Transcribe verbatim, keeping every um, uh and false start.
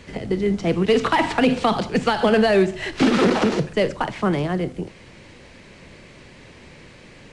at the dinner table. But it was quite a funny fart. It was like one of those. So it was quite funny. I didn't think...